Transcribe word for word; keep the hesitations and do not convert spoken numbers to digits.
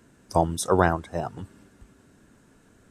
Toms around him.